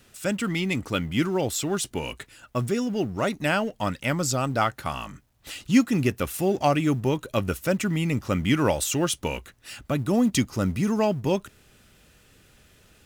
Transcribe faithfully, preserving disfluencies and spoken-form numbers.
Phentermine and Clenbuterol Sourcebook, available right now on Amazon dot com. You can get the full audiobook of the Phentermine and Clenbuterol Sourcebook by going to clenbuterol book dot com.